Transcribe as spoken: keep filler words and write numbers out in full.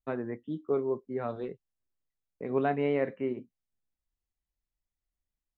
যে কি করব, কি হবে? এগুলা নিয়েই আরকি